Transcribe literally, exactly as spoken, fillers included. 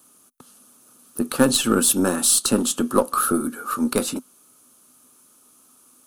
The cancerous mass tends to block food from getting